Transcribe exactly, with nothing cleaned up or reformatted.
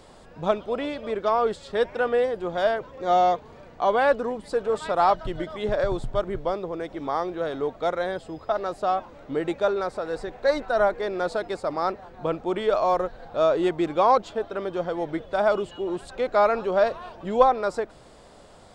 भनपुरी बिरगांव इस क्षेत्र में जो है अवैध रूप से जो शराब की बिक्री है उस पर भी बंद होने की मांग जो है लोग कर रहे हैं। सूखा नशा, मेडिकल नशा जैसे कई तरह के नशा के सामान भनपुरी और ये बिरगांव क्षेत्र में जो है वो बिकता है और उसको उसके कारण जो है युवा नशे